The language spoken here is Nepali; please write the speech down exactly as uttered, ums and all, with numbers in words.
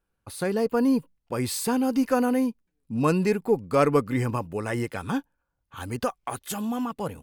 कसैलाई पनि पैसा नदिइकन नै मन्दिरको गर्भगृहमा बोलाइएकामा हामी त अचम्ममा पऱ्यौँ।